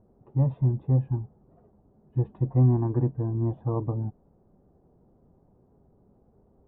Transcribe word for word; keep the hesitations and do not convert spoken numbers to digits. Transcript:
Ja się cieszę, że szczepienia na grypę nie są obowiązkowe.